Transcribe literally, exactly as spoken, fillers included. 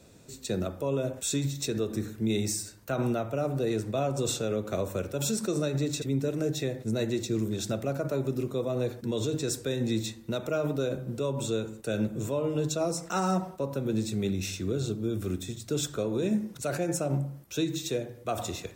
Idźcie na pole, przyjdźcie do tych miejsc. Tam naprawdę jest bardzo szeroka oferta. Wszystko znajdziecie w internecie, znajdziecie również na plakatach wydrukowanych. Możecie spędzić naprawdę dobrze ten wolny czas, a potem będziecie mieli siłę, żeby wrócić do szkoły. Zachęcam, przyjdźcie, bawcie się.